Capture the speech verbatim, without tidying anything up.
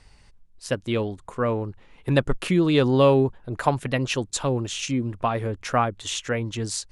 said the old crone, in the peculiar low and confidential tone assumed by her tribe to strangers.